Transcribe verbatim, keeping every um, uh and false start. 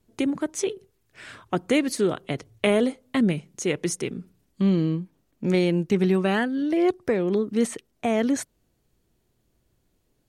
demokrati. Og det betyder, at alle er med til at bestemme. Mm. Men det vil jo være lidt bøvlet, hvis alle